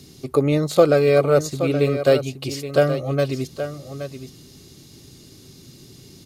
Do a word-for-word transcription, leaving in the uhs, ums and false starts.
Y comienzo la guerra civil en Tayikistán, una división